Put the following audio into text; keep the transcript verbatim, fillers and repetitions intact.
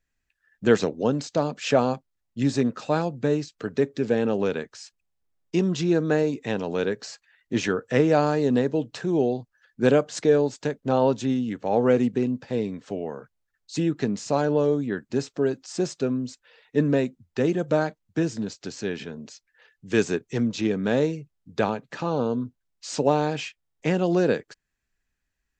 There's a one-stop shop using cloud-based predictive analytics. M G M A Analytics is your A I-enabled tool that upscales technology you've already been paying for, so you can silo your disparate systems and make data-backed business decisions. Visit M G M A dot com slash analytics.